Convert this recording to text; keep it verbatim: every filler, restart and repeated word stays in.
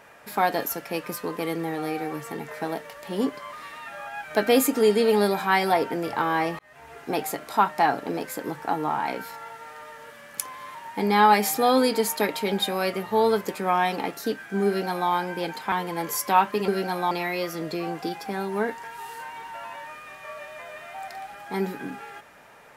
So far that's okay because we'll get in there later with an acrylic paint. But basically leaving a little highlight in the eye makes it pop out and makes it look alive. And now I slowly just start to enjoy the whole of the drawing. I keep moving along the entire and then stopping and moving along areas and doing detail work. And